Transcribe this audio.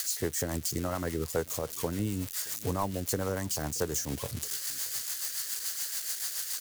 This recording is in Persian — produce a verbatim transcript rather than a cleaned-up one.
سابسکریپشن که اینا هم اگه بخوای کات کنی اونا هم ممکنه برن کنسلشون کنی.